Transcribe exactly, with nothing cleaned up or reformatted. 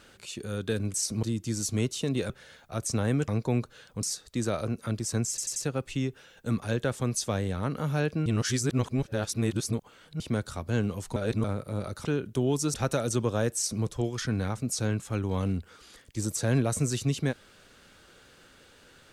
Äh, denn die, dieses Mädchen, die Arzneimittelkrank und dieser Antisens-Therapie im Alter von zwei Jahren erhalten. Die noch noch nicht mehr krabbeln aufgrund einer Acryldosis, hatte also bereits motorische Nervenzellen verloren. Diese Zellen lassen sich nicht mehr